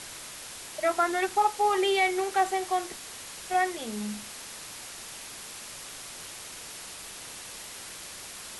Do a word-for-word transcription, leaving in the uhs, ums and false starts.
Pero cuando él fue a Puli, él nunca se encontró al niño.